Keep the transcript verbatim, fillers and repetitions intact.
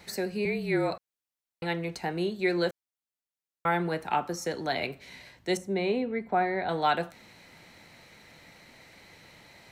So here you're on your tummy, you're lifting arm with opposite leg. This may require a lot of